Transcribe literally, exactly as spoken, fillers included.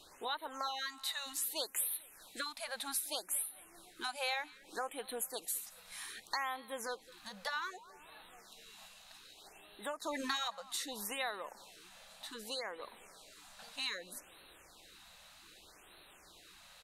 Waterline to six. Rotate to six. Look here. Rotate to six. And the, the down rotary knob to zero. To zero. Here.